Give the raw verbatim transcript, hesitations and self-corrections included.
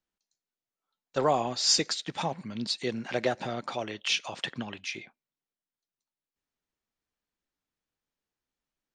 There are six departments in Alagappa College of Technology.